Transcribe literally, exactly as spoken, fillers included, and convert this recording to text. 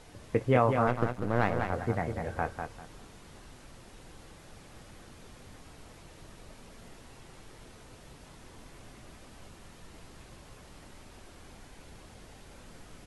ไปเที่ยวครั้งสุดเมื่อไหร่ครับที่ไหนนะครับ